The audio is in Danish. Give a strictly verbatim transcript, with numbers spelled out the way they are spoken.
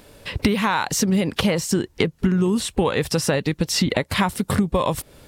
Det har simpelthen kastet et blodspor efter sig, det parti af kaffeklubber og